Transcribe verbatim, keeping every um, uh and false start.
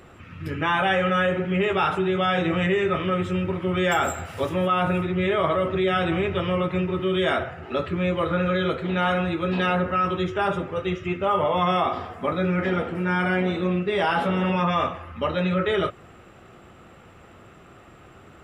नारायणाय विद्महे वासुदेवाय धीमहि तन्नो विष्णुं प्रचोदयात् पद्मवासने विद्महे हरप्रियाय धीमहि तन्नो लक्ष्मीं प्रचोदयात् लक्ष्मी वर्धन घटे लक्ष्मीनारायण जीवन्यास प्राणप्रतिष्ठा सुप्रतिष्ठित भवः वर्धन घटे लक्ष्मीनारायण इदं ते आसनं नमः वर्धन घटे